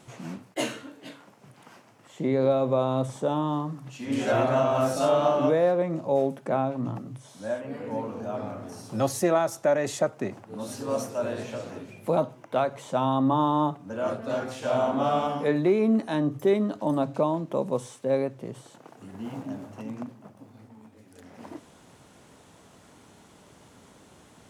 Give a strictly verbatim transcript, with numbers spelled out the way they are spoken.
Shiravasa, Shiravasa, wearing old garments, wearing old garments. Nosila staré šaty, nosila staré šaty. Vratakshama, Vratakshama, lean and thin on account of austerities. Lean and thin.